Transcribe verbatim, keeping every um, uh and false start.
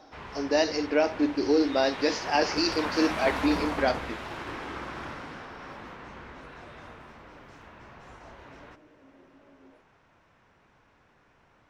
and then interact with the old man just as he himself had been interacted.